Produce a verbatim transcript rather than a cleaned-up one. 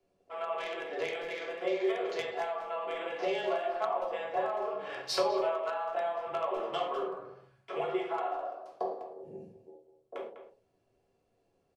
Sold about nine thousand dollars, number twenty-five.